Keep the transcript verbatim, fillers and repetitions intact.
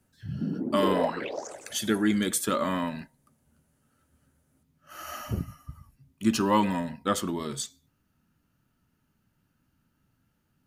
Um, she did a remix to um, Get Your Roll On. That's what it was.